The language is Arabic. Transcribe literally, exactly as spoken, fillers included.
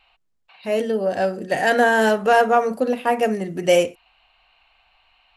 حلو أوي. لا انا بقى بعمل كل حاجة من البداية.